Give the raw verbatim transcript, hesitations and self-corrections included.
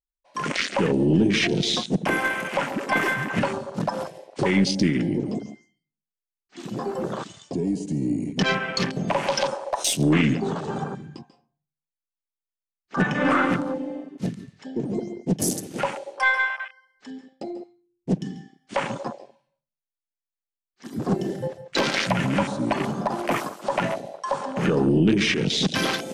Delicious. Tasty. Tasty. Sweet. Delicious.